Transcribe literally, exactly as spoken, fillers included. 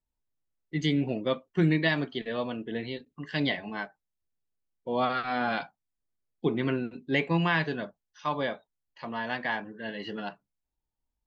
จริงๆผมก็เพิ่งนึกได้เมื่อกี้เลยว่ามันเป็นเรื่องที่ค่อนข้างใหญ่มากๆเพราะว่าฝุ่นนี่มันเล็กมากๆจนแบบเข้าไปแบบทำลายร่างกายมนุษย์อะไรใช่ไหมล่ะ